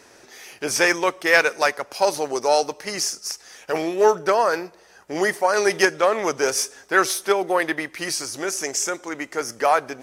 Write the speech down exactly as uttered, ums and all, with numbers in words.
is they look at it like a puzzle with all the pieces. And when we're done, when we finally get done with this, there's still going to be pieces missing simply because God did